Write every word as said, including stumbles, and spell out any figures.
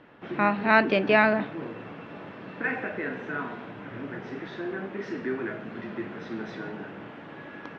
好，然后点第二个。Presta atenção. Caramba, dizer que isso não percebeu olhar com um pouco de dedo pra cima da senhora.